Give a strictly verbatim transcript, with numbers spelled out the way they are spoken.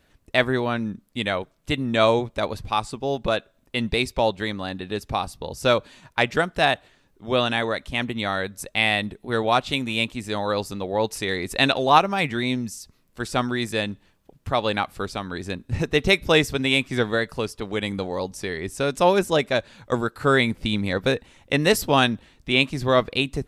everyone, you know, didn't know that was possible, but in baseball dreamland, it is possible. So I dreamt that Will and I were at Camden Yards, and we were watching the Yankees and Orioles in the World Series. And a lot of my dreams, for some reason, probably not for some reason, they take place when the Yankees are very close to winning the World Series. So it's always like a, a recurring theme here. But in this one, the Yankees were up eight to